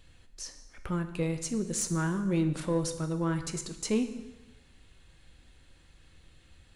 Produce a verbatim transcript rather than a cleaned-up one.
replied Gertie with a smile reinforced by the whitest of teeth.